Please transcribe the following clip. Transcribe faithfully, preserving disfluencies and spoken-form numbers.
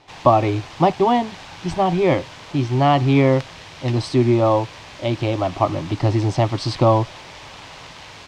buddy. Mike Nguyen, he's not here. He's not here in the studio, aka my apartment, because he's in San Francisco